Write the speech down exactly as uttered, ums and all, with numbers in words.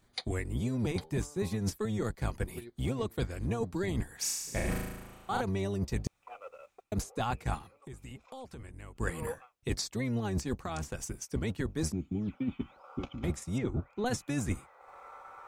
When you make decisions for your company, you look for the no-brainers. And automating to stamps dot com is the ultimate no-brainer. It streamlines your processes to make your business more efficient, which makes you less busy.